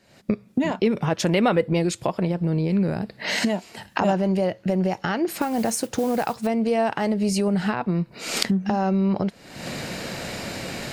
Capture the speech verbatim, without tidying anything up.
Ja. Hat schon immer mit mir gesprochen, ich habe nur nie hingehört. Ja. Aber ja. wenn wir, wenn wir anfangen, das zu tun, oder auch wenn wir eine Vision haben mhm. ähm, und